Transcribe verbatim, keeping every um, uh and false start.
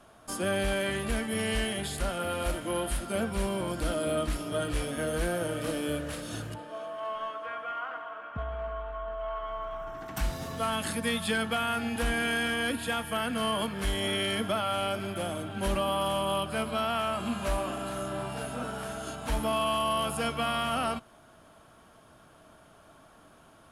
سینه بیشتر گفته بودم ولی وقتی که بنده کفنو میبندن مراقبم باش مواظبم